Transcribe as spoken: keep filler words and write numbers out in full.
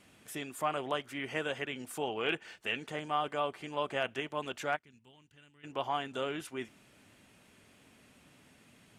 In front of Lakeview Heather heading forward. Then came Argyle Kinloch out deep on the track, and Born Penema in behind those with